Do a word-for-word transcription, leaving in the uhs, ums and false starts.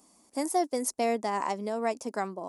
Since I've been spared that, I've no right to grumble.